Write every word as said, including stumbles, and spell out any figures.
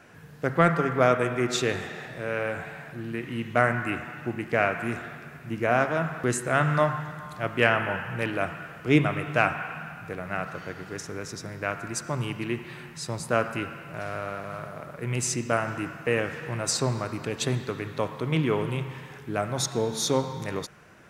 Per quanto riguarda invece eh, le, i bandi pubblicati di gara, quest'anno abbiamo nella prima metà dell'annata, perché questi adesso sono i dati disponibili, sono stati eh, emessi i bandi per una somma di trecentoventotto milioni, l'anno scorso nello